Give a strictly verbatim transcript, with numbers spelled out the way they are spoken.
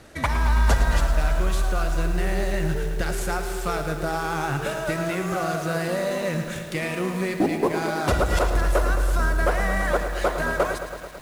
Tá gostosa, né? Tá safada, tá tenebrosa, é. Quero ver pegar.